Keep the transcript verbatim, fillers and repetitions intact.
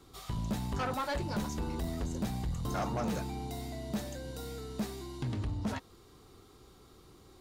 Karma tadi nggak masuk ya? Karma nggak.